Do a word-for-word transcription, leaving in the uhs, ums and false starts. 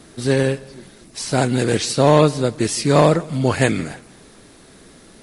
سرنوشت ساز و بسیار مهمه.